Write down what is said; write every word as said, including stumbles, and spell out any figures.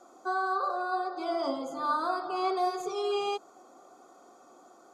जैसा के नसीब